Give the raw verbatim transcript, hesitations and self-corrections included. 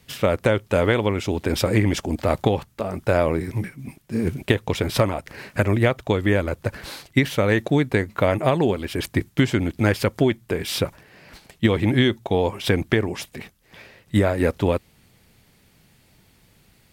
täyttää velvollisuutensa ihmiskuntaa kohtaan. Tämä oli Kekkosen sanat. Hän jatkoi vielä, että Israel ei kuitenkaan alueellisesti pysynyt näissä puitteissa, joihin Y K sen perusti. Ja, ja tuo